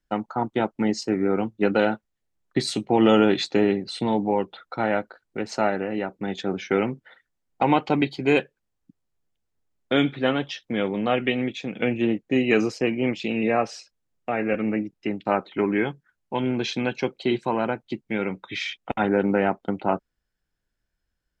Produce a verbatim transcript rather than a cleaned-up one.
Ben kamp yapmayı seviyorum ya da kış sporları işte snowboard, kayak vesaire yapmaya çalışıyorum. Ama tabii ki de ön plana çıkmıyor bunlar. Benim için öncelikli yazı sevdiğim için yaz aylarında gittiğim tatil oluyor. Onun dışında çok keyif alarak gitmiyorum kış aylarında yaptığım tatil.